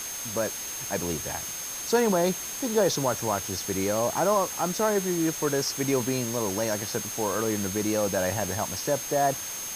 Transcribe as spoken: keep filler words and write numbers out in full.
but I believe that. So anyway, thank you guys so much for watching this video. I don't, I'm sorry for, for this video being a little late. Like I said before earlier in the video that I had to help my stepdad.